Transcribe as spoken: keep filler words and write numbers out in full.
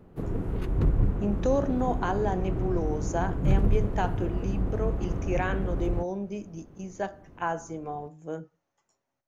Intorno alla nebulosa è ambientato il libro Il tiranno dei mondi di Isaac Asimov.